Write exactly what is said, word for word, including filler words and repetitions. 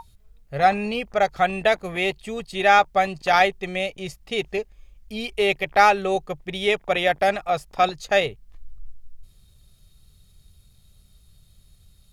रन्नी प्रखण्डक वेचूचिरा पञ्चायतमे स्थित ई एकटा लोकप्रिय पर्यटन स्थल छै।